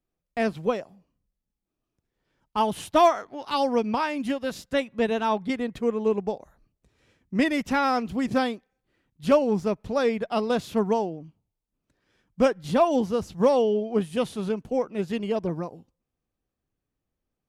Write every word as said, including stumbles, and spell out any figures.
as well. I'll start, I'll remind you of this statement and I'll get into it a little more. Many times we think Joseph played a lesser role, but Joseph's role was just as important as any other role.